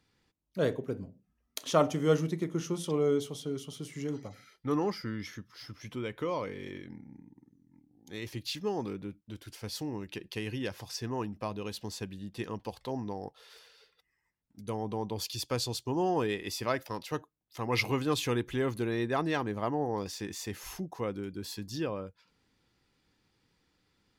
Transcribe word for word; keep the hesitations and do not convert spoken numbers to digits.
Ouais, complètement. Charles, tu veux ajouter quelque chose sur, le, sur, ce, sur ce sujet ou pas? Non, non, je suis, je suis, je suis plutôt d'accord. Et, et effectivement, de, de, de toute façon, Kyrie a forcément une part de responsabilité importante dans, dans, dans, dans ce qui se passe en ce moment. Et, et c'est vrai que, tu vois, enfin, moi, je reviens sur les playoffs de l'année dernière, mais vraiment, c'est, c'est fou, quoi, de, de se dire...